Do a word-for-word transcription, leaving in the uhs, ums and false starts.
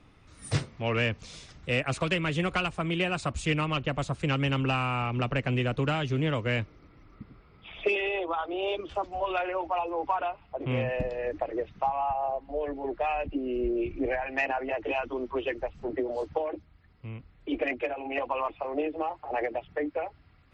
Molt bé. Eh, escolta, imagino que la família decepciona amb el que ha passat finalment amb la, amb la precandidatura, Júnior, o què? Sí, a mi em sap molt de greu per al meu pare, perquè, mm. perquè estava molt volcat i, i realment havia creat un projecte esportiu molt fort, mm. i crec que era el millor pel barcelonisme en aquest aspecte,